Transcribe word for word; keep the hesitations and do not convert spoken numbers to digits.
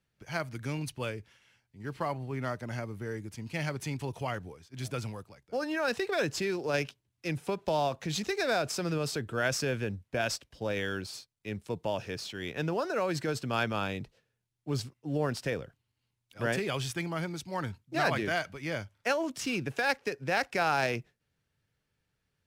have the goons play, you're probably not going to have a very good team. You can't have a team full of choir boys. It just doesn't work like that. Well, you know, I think about it too, like in football, because you think about some of the most aggressive and best players in football history. And the one that always goes to my mind was Lawrence Taylor. L T, right? I was just thinking about him this morning. Yeah, not like dude. that, but yeah. L T, the fact that that guy